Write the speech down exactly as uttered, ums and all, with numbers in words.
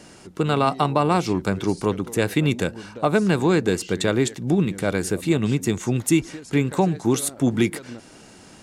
până la ambalajul pentru producția finită. Avem nevoie de specialiști buni care să fie numiți în funcții prin concurs public.